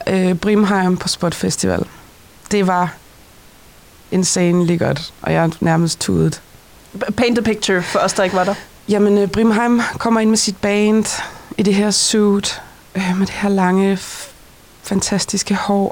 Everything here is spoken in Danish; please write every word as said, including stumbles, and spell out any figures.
øh, Brimheim på Spot Festival. Det var insanely godt, og jeg er nærmest tudet. Paint the picture for os, der ikke var der. Jamen, øh, Brimheim kommer ind med sit band i det her suit, øh, med det her lange, f- fantastiske hår,